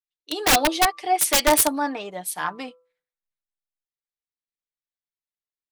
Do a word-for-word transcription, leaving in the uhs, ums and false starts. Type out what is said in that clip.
E não já crescer dessa maneira, sabe?